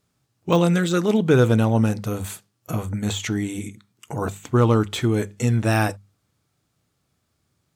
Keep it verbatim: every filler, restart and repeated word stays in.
Well, and there's a little bit of an element of of mystery or thriller to it in that